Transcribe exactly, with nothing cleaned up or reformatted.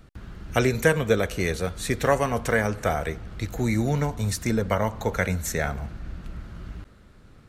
All'interno della chiesa si trovano tre altari, di cui uno in stile barocco carinziano.